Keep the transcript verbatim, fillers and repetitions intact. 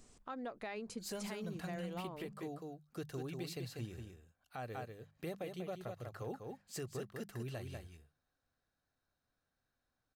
जों नोंथांनि फिडबेकखौ गोथौयै बेसेन होयो आरो बेबायदि बाथ्राफोरखौ जोबोद गोथौयै लायो।